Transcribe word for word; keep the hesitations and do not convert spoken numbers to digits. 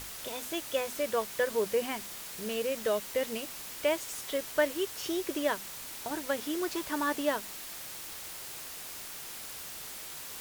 कैसे कैसे डॉक्टर होते हैं। मेरे डॉक्टर ने टेस्ट स्ट्रिप पर ही छींक दिया और वही मुझे थमा दिया।